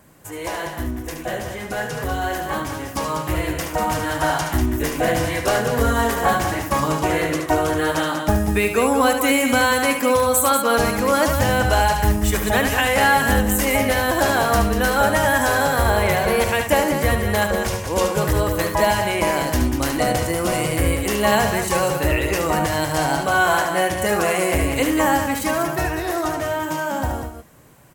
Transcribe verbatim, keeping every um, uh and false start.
بقوة إيمانك وصبرك والثبات شفنا الحياة بزينها وبلونها، يا ريحة الجنة وقطوف الدانيات ما نرتوي إلا بشوف عيونها، ما نرتوي إلا بشوف